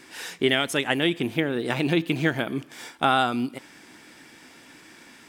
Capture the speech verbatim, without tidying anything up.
You know, it's like, I know you can hear, I know you can hear him. Um,